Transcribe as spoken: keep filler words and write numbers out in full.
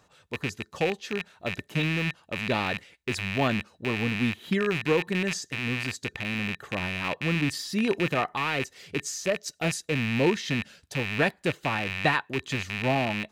because the culture of the kingdom of God is one where when we hear of brokenness, it moves us to pain and we cry out. When we see it with our eyes, it sets us in motion to rectify that which is wrong